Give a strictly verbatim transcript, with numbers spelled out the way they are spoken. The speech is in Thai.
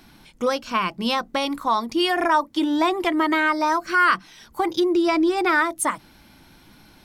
กล้วยแขกเนี่ยเป็นของที่เรากินเล่นกันมานานแล้วค่ะคนอินเดียเนี่ยนะจะ